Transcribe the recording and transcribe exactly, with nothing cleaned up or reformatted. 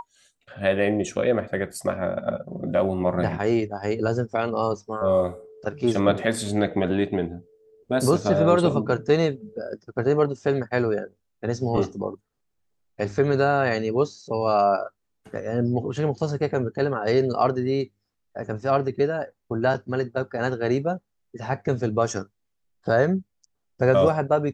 خيال علمي شوية، محتاجة تسمعها لأول مرة ده يعني. حقيقي، ده حقيقي، لازم فعلا اه اسمع. اه، تركيز عشان ما كده. تحسش إنك مليت منها. بس بص، في فإن برضه شاء الله. فكرتني ب... فكرتني برضه في فيلم حلو يعني، كان اسمه هوست مم. برضه. الفيلم ده يعني، بص هو يعني م- بشكل مختصر كده كان بيتكلم على ايه، ان الارض دي كان في ارض كده كلها اتملت بقى بكائنات غريبه تتحكم في البشر، فاهم؟ فكان في اه. واحد بقى